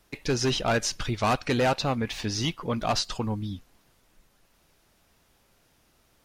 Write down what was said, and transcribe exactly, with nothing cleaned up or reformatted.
Er betätigte sich als Privatgelehrter mit Physik und Astronomie.